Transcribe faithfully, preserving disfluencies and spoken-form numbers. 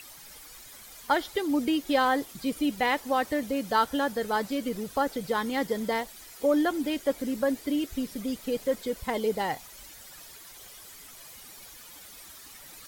अष्टमुडी कयाल, जिसी बैकवाटर दे दाखला दरवाजे दे रूपा च जानेआ जंदा ऐ, कोल्लम दे तकरीबन त्रीह् फीसदी खेतर च फैले दा ऐ।